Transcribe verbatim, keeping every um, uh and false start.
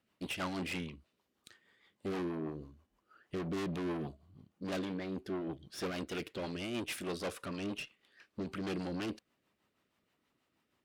onde eu, eu bebo, me alimento, sei lá, intelectualmente, filosoficamente, num primeiro momento.